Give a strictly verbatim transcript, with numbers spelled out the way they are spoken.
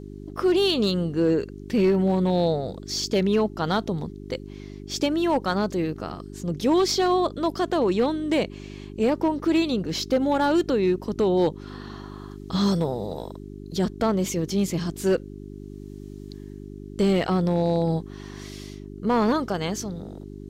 クリーニングっていうものをしてみようかなと思って、してみようかなというか、その業者の方を呼んでエアコンクリーニングしてもらうということを、あの、やったんですよ、人生初。で、あの、まあなんかね、その、